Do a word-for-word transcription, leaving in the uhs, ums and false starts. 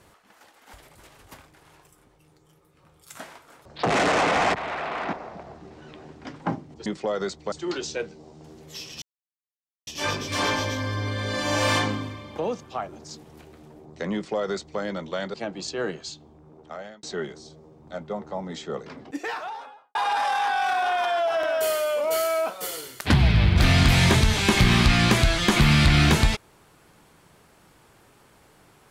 You fly this plane. Stewardess said both pilots. Can you fly this plane and land it? Can't be serious. I am serious. And don't call me Shirley.